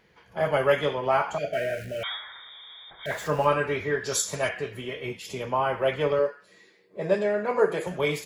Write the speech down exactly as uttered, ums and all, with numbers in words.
I have my regular laptop. I have my extra monitor here just connected via H D M I regular. And then there are a number of different ways